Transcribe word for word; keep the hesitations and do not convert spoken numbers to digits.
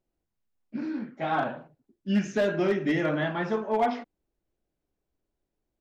Cara, isso é doideira, né? Mas eu, eu acho